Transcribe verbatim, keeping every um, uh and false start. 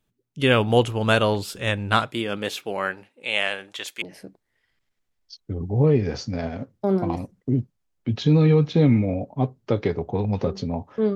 you know, multiple medals and not be a Mistborn and just be...すごいですね。そうなんです。あ、う、うちの幼稚園もあったけど、子供たちの、うん